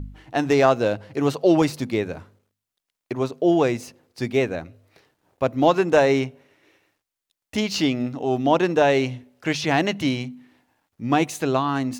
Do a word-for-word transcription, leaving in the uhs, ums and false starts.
and the other. It was always together. It was always together. But modern day teaching or modern day Christianity makes the lines